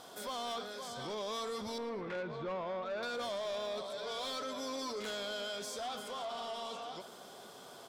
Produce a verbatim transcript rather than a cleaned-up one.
قربون زائرات قربون صفات